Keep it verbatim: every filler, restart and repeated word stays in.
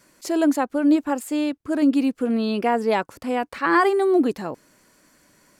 सोलोंसाफोरनि फारसे फोरोंगिरिफोरनि गाज्रि आखुथाया थारैनो मुगैथाव!